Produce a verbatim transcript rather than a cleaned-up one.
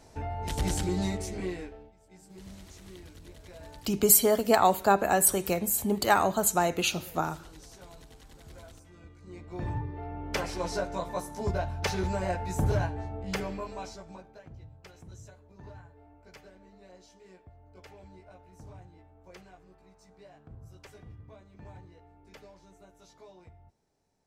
Die bisherige Aufgabe als Regens nimmt er auch als Weihbischof wahr.